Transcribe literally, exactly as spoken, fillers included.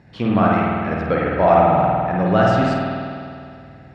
King money, and it's about your bottom line. And the less you